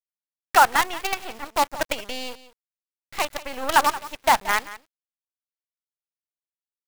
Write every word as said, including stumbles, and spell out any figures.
ก่อนหน้านี้ก็ยังเห็นทำตัวปกติดีใครจะไปรู้ล่ะว่ามันคิดแบบนั้น